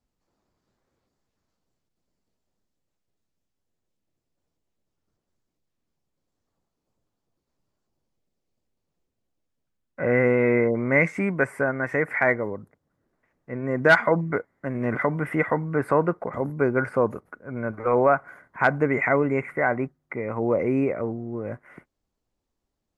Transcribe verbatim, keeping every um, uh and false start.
آه ماشي، بس انا شايف حاجة برضه، ان ده حب، ان الحب فيه حب صادق وحب غير صادق، ان اللي هو حد بيحاول يخفي عليك هو ايه، او